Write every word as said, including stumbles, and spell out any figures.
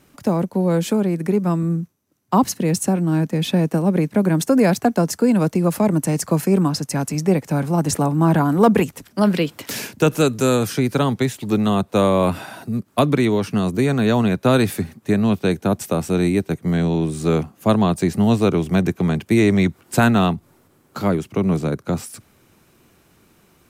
Doktor, ko šorīt gribam apspriest sarunājoties šeit Labrīt programmas studijā ar Starptautisko inovatīvo farmaceitisko firmu asociācijas direktoru Vladislavu Marānu. Labrīt! Labrīt! Tātad šī Trumpa izsludinātā atbrīvošanās diena, jaunie tarifi, tie noteikti atstās arī ietekmi uz farmācijas nozari, uz medikamentu pieejamību, cenām. Kā jūs prognozējat, kas,